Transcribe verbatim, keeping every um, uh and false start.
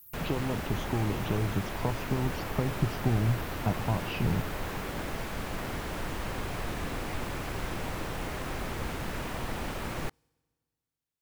John went to school at Joseph Crossfields Quaker School at Hartshill.